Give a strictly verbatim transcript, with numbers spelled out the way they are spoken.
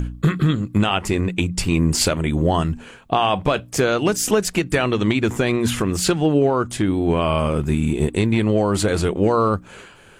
not in eighteen seventy-one. Uh, but uh, let's let's get down to the meat of things, from the Civil War to uh, the Indian Wars, as it were.